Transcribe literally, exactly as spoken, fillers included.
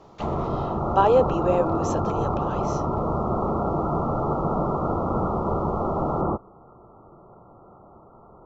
Buyer beware rule certainly applies.